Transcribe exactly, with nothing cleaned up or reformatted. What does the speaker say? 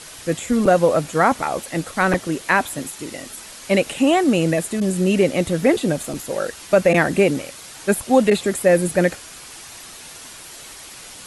the true level of dropouts and chronically absent students. And it can mean that students need an intervention of some sort, but they aren't getting it. The school district says it's going to